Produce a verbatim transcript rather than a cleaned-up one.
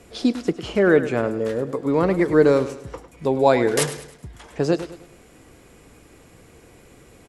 keep the carriage on there, but we want to get rid of the wire because it